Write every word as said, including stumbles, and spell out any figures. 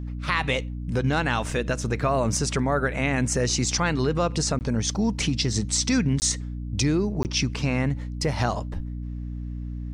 habit, the nun outfit, that's what they call them. Sister Margaret Ann says she's trying to live up to something her school teaches its students. Do what you can to help.